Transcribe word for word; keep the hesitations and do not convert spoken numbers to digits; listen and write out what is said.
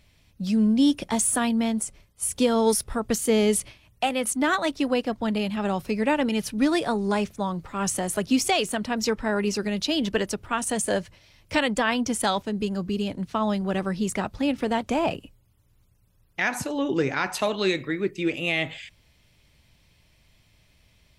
unique assignments, skills, purposes. And it's not like you wake up one day and have it all figured out. I mean, it's really a lifelong process. Like you say, sometimes your priorities are going to change, but it's a process of kind of dying to self and being obedient and following whatever he's got planned for that day. Absolutely. I totally agree with you. And